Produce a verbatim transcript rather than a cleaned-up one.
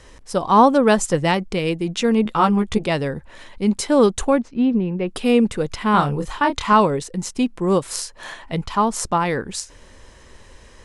So all the rest of that day they journeyed onward together, until towards evening they came to a town with high towers and steep roofs and tall spires.